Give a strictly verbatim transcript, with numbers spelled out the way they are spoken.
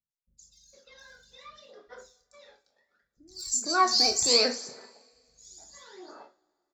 Классный кейс.